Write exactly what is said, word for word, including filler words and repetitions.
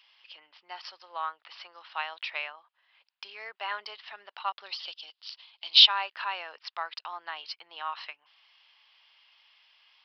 Chickens nestled along the single-file trail. Deer bounded from the poplar thickets, and shy coyotes barked all night in the offing.